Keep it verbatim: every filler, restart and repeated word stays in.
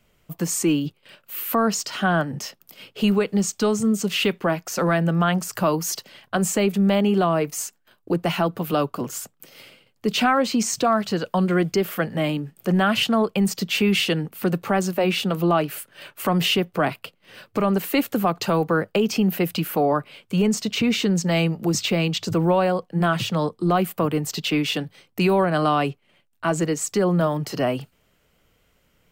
of the sea firsthand. He witnessed dozens of shipwrecks around the Manx coast and saved many lives with the help of locals. The charity started under a different name, the National Institution for the Preservation of Life from Shipwreck. But on the fifth of October eighteen fifty-four, the institution's name was changed to the Royal National Lifeboat Institution, the R N L I, as it is still known today.